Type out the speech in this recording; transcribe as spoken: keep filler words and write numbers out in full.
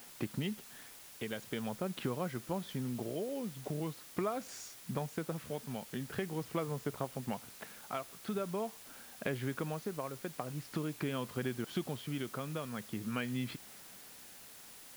technique et l'aspect mental qui aura, je pense, une grosse, grosse place dans cet affrontement. Une très grosse place dans cet affrontement. Alors, tout d'abord, je vais commencer par le fait, par l'historique qu'il y a entre les deux. Ceux qui ont suivi le countdown, hein, qui est magnifique.